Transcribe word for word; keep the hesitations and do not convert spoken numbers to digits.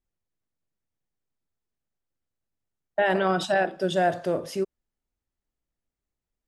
Eh no, certo, certo, sì.